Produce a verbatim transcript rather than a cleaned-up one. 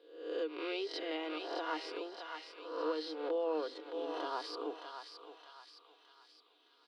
The great man of Tasco was born in Tasco.